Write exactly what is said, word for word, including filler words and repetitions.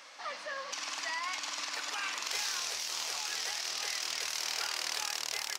I'm so upset.